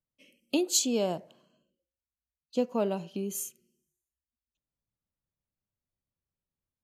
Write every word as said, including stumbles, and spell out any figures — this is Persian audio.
این چیه؟ یه کلاهگیس.